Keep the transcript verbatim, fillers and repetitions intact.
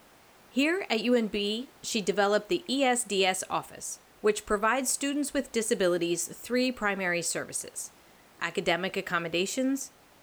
Here at U N B, she developed the E S D S office, which provides students with disabilities three primary services: academic accommodations,